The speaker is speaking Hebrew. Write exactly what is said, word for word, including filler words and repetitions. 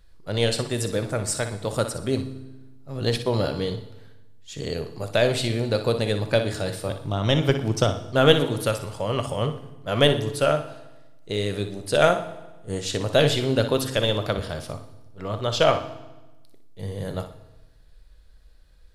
אני רשמתי את זה באמצע המשחק מתוך העצבים, אבל יש פה מאמן, ש-מאתיים ושבעים דקות נגד מכבי חיפה. מאמן וקבוצה. מאמן וקבוצה, נכון, נכון. מאמן קבוצה וקבוצה, ש-מאתיים ושבעים דקות שיחקה נגד מכבי חיפה, ולא נתנה שער.